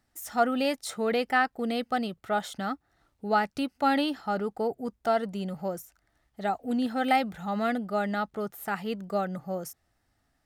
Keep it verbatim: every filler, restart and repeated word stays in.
मानिसहरूले छोडेका कुनै पनि प्रश्न वा टिप्पणीहरूको उत्तर दिनुहोस् र उनीहरूलाई भ्रमण गर्न प्रोत्साहित गर्नुहोस्।